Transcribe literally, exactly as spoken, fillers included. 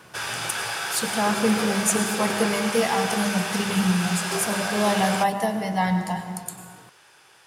Su trabajo influenció fuertemente a otras doctrinas hindúes, sobre todo a la Advaita Vedanta.